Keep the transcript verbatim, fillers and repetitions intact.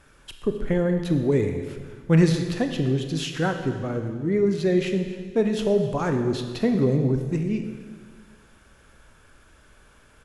preparing to wave when his attention was distracted by the realization that his whole body was tingling with the heat.